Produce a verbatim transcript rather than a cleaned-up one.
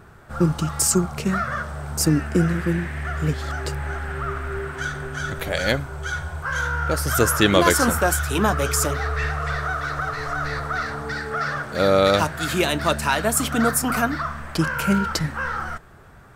und die Zukehr zum inneren Licht. Okay. Lass uns das Thema Lass wechseln. Lass uns das Thema wechseln. Äh. Habt ihr hier ein Portal, das ich benutzen kann? Die Kälte